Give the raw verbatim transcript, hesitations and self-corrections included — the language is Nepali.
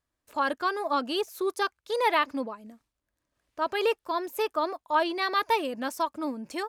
फर्कनुअघि सूचक किन राख्नुभएन? तपाईँले कमसेकम ऐनामा त हेर्न सक्नुहुन्थ्यो।